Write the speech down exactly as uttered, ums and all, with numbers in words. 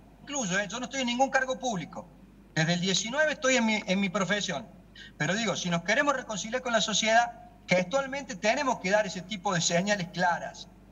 Incluso, ¿eh? Yo no estoy en ningún cargo público. Desde el diecinueve estoy en mi, en mi profesión. Pero digo, si nos queremos reconciliar con la sociedad, gestualmente tenemos que dar ese tipo de señales claras.